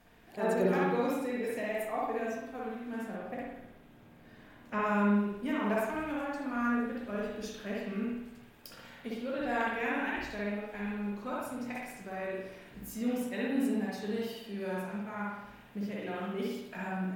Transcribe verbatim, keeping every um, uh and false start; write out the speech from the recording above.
Ganz genau. Ghosting ist ja jetzt auch wieder super beliebt, okay. Ähm, ja, und das wollen wir heute mal mit euch besprechen. Ich würde da gerne einsteigen mit einem kurzen Text, weil Beziehungsenden sind natürlich für Sandra, Michaela und mich ähm,